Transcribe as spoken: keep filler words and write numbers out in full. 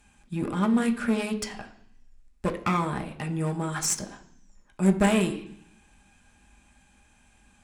You are my creator, but I am your master. Obey!